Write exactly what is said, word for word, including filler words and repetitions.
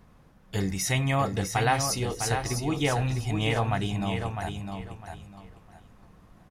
El diseño del palacio se atribuye a un ingeniero marino británico.